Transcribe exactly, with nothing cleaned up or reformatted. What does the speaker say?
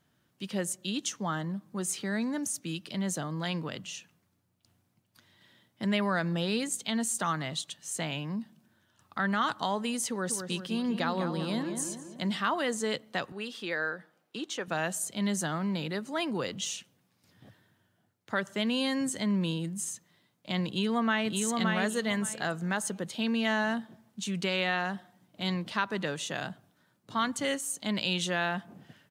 because each one was hearing them speak in his own language. And they were amazed and astonished, saying, "Are not all these who are speaking Galileans? And how is it that we hear, each of us in his own native language?" Parthians and Medes, and Elamites, Elamites and residents Elamites. of Mesopotamia, Judea, and Cappadocia, Pontus and Asia,